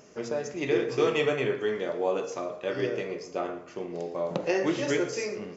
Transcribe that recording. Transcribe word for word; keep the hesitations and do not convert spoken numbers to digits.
precisely don't don't even need to bring their wallets out everything is done through mobile which brings mm